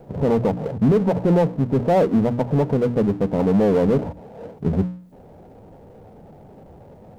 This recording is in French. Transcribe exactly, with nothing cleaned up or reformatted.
très longtemps. Mais forcément, si c'est ça, il va forcément connaître sa défaite à un moment ou à un autre. Et